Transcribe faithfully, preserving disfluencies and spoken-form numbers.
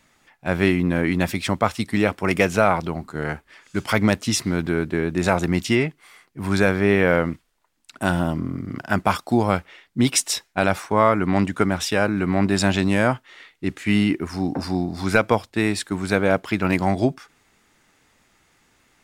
avait une, une affection particulière pour les gazards, donc euh, le pragmatisme de, de, des arts et métiers. Vous avez euh, un, un parcours mixte, à la fois le monde du commercial, le monde des ingénieurs, et puis vous, vous, vous apportez ce que vous avez appris dans les grands groupes.